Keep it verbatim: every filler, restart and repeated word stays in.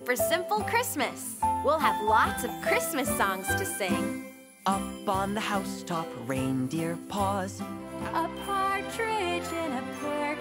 for Simple Christmas. We'll have lots of Christmas songs to sing. Up on the housetop, reindeer paws. A partridge in a pear